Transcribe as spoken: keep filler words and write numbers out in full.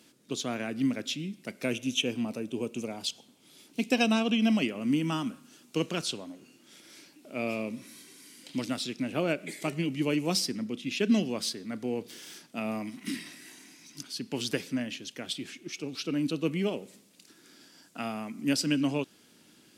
docela rádi mračí, tak každý Čech má tady tuhletu vrásku. Některé národy ji nemají, ale my ji máme. Propracovanou. Uh, možná si řekneš, hele, fakt mi ubývají vlasy, nebo ti šednou vlasy, nebo uh, si povzdechneš, říkáš si, už to, už to není, co to bývalo. Uh, měl jsem jednoho